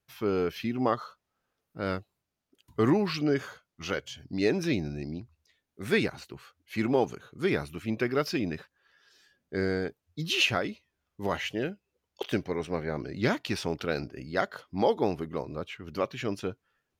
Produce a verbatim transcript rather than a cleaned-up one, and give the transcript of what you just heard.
w firmach różnych rzeczy, między innymi wyjazdów firmowych, wyjazdów integracyjnych. I dzisiaj właśnie o tym porozmawiamy. Jakie są trendy? Jak mogą wyglądać w dwa tysiące